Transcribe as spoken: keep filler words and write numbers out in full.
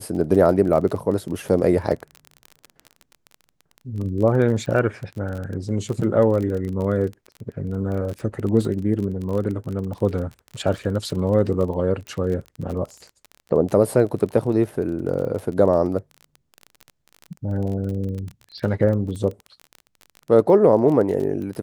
ان الدنيا عندي ملعبكه خالص ومش فاهم اي حاجه. والله مش عارف، احنا عايزين نشوف الأول المواد، لأن أنا فاكر جزء كبير من المواد اللي كنا بناخدها، مش عارف هي نفس المواد ولا اتغيرت شوية مع الوقت. طب انت مثلا كنت بتاخد ايه في ال- في الجامعه عندك؟ آه، سنة كام بالظبط؟ كله عموما يعني اللي